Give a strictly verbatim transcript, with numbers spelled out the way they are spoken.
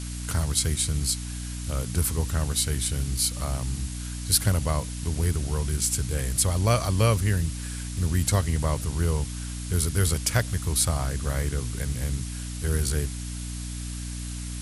conversations, uh, difficult conversations, um, just kind of about the way the world is today. And so I love I love hearing, you know, Reed talking about the real. There's a there's a technical side, right? Of and and there is a